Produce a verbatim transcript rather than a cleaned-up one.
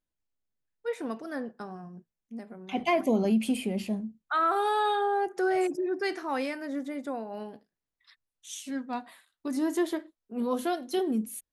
为什么不能？嗯，never 还 mind 带走了一批学生，啊！对，就是最讨厌的就是这种。是吧？我觉得就是我说，就你